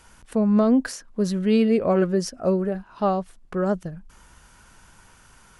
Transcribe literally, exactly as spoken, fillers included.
for Monks was really Oliver's older half-brother.